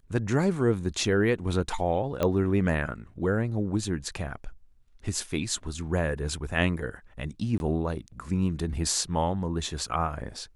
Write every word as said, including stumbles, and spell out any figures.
The driver of the chariot was a tall, elderly man, wearing a wizard's cap. His face was red as with anger, and evil light gleamed in his small, malicious eyes.